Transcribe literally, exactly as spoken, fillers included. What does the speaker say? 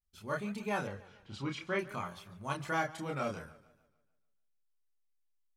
working together to switch freight cars from one track to another.